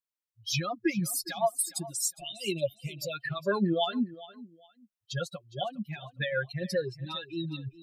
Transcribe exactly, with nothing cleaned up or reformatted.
Jumping stops to the spine of Kenta. Cover one. Just a one count there. Kenta is not even